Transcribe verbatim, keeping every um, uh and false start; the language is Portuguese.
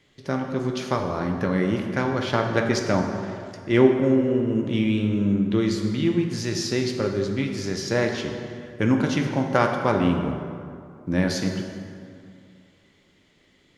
Está no que eu vou te falar, então é aí que está a chave da questão. Eu, com, em dois mil e dezesseis para dois mil e dezessete, eu nunca tive contato com a língua, né? Eu sempre